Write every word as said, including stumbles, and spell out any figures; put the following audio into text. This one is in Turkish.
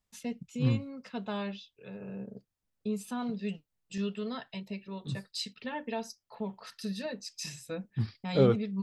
bahsettiğin Hı. kadar e, insan vücuduna entegre olacak çipler biraz korkutucu açıkçası. Yani evet. Yeni bir